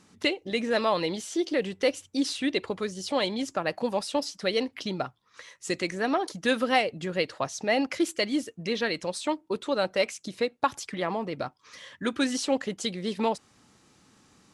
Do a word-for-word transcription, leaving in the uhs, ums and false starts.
C'est l'examen en hémicycle du texte issu des propositions émises par la Convention citoyenne climat. Cet examen, qui devrait durer trois semaines, cristallise déjà les tensions autour d'un texte qui fait particulièrement débat. L'opposition critique vivement